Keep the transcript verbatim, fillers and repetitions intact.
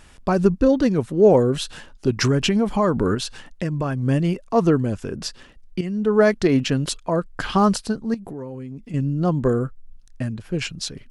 by the building of wharves, the dredging of harbors, and by many other methods. Indirect agents are constantly growing in number and efficiency.